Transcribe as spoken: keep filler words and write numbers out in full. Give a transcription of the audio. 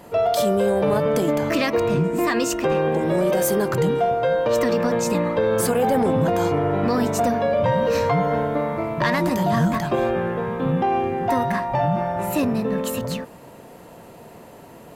君を待っていた。暗くて寂しくて思い出せなくても一人ぼっちでもそれでもまたもう一度あなたに会うためどうか千年の奇跡を。